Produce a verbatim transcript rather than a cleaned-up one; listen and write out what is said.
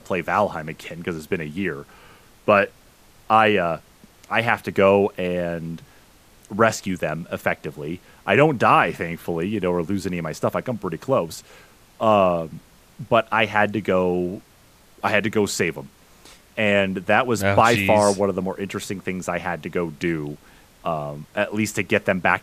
play Valheim again because it's been a year. But I uh, I have to go and rescue them effectively. I don't die, thankfully, you know, or lose any of my stuff. I come pretty close. Um, but I had to go, I had to go save them. And that was oh, by geez. far one of the more interesting things I had to go do, um, at least to get them back